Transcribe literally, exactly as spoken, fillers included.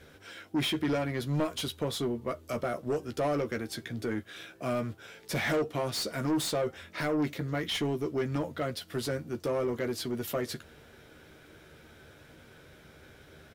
We should be learning as much as possible about what the dialogue editor can do um, to help us, and also how we can make sure that we're not going to present the dialogue editor with a fait accompli.